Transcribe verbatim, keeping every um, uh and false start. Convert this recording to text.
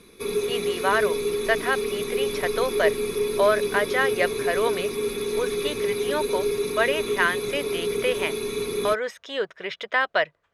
की दीवारों तथा भीतरी छतों पर और अजायब घरों में उसकी कृतियों को बड़े ध्यान से देखते हैं और उसकी उत्कृष्टता पर